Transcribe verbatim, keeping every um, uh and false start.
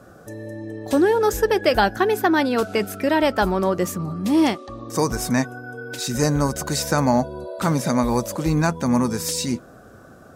この世のすべてが神様によって作られたものですもんね。そうですね。自然の美しさも神様がお作りになったものですし、